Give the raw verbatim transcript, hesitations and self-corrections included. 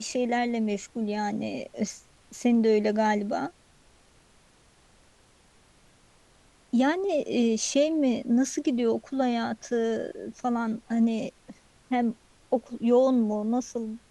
şeylerle meşgul yani. S- Senin de öyle galiba. Yani e, şey mi, nasıl gidiyor okul hayatı falan, hani hem okul yoğun mu, nasıl?